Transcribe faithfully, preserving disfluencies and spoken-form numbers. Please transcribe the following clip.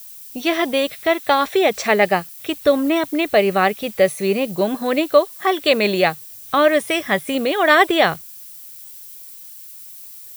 यह देखकर काफी अच्छा लगा कि तुमने अपने परिवार की तस्वीरें गुम होने को हल्के में लिया और उसे हंसी में उड़ा दिया।